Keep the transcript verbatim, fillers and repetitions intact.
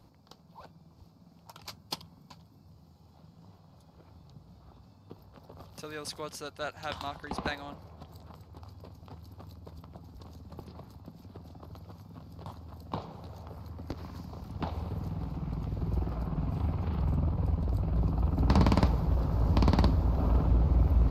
Tell the other squads that that have markeries bang on.